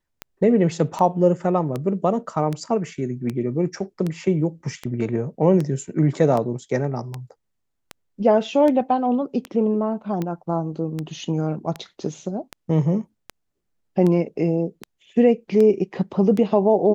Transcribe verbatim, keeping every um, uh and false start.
Ne bileyim işte pubları falan var. Böyle bana karamsar bir şehir gibi geliyor. Böyle çok da bir şey yokmuş gibi geliyor. Ona ne diyorsun? Ülke daha doğrusu genel anlamda. Ya şöyle, ben onun ikliminden kaynaklandığını düşünüyorum açıkçası. Hı hı. Hani e, sürekli kapalı bir hava